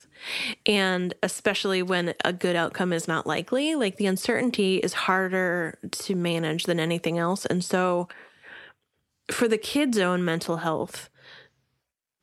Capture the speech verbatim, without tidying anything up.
And especially when a good outcome is not likely, like the uncertainty is harder to manage than anything else. And so for the kids' own mental health,